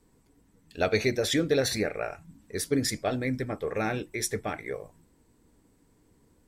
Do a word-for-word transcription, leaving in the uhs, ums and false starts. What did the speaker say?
La vegetación de la sierra es principalmente matorral estepario.